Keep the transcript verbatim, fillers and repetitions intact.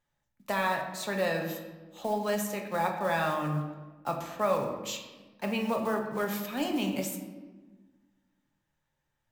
that sort of holistic wraparound approach, I mean, what we're we're finding is